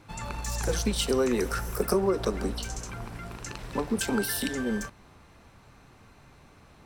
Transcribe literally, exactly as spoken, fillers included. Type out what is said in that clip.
Скажи, человек, каково это быть могучим и сильным,